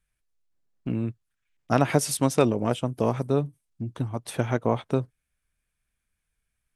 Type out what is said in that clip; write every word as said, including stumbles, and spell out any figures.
مم. انا حاسس مثلا لو معايا شنطة واحدة ممكن احط فيها حاجة واحدة.